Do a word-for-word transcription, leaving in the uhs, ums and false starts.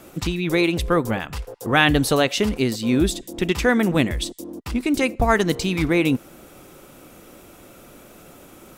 T V ratings program. Random selection is used to determine winners. You can take part in the T V rating